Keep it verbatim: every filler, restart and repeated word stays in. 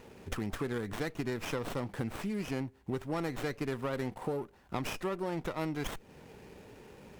between Twitter executives show some confusion, with one executive writing, quote, "I'm struggling to understand